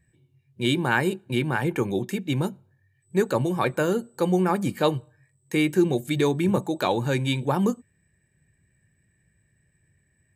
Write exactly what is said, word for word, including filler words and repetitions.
Nghĩ mãi, nghĩ mãi rồi ngủ thiếp đi mất. Nếu cậu muốn hỏi tớ có muốn nói gì không, thì thư mục video bí mật của cậu hơi nghiêng quá mức.